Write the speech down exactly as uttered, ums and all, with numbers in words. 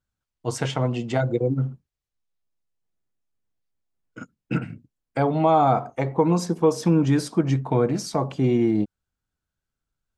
ou você chama de diagrama. É uma, é como se fosse um disco de cores, só que